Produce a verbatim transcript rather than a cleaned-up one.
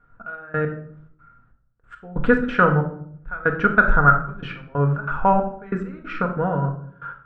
فوکس شما، توجه و تمرکز شما و حافظه شما